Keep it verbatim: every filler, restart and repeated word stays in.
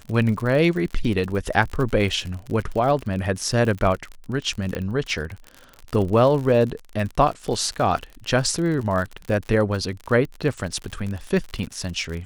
When Gray repeated with approbation what Wildman had said about Richmond and Richard, the well-read and thoughtful Scott justly remarked that there was a great difference between the fifteenth century